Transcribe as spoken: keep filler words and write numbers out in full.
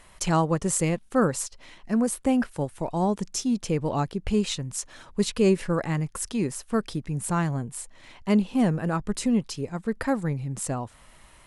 tell what to say at first, and was thankful for all the tea-table occupations, which gave her an excuse for keeping silence, and him an opportunity of recovering himself.